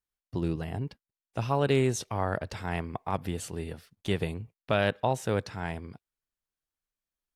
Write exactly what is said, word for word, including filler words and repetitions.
Blueland. The holidays are a time, obviously, of giving, but also a time